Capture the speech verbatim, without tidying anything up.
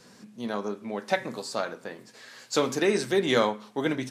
you know, the more technical side of things. So in today's video, we're going to be